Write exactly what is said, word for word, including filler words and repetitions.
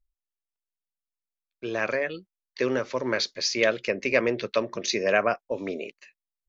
L'arrel té una forma especial que antigament tothom considerava homínid.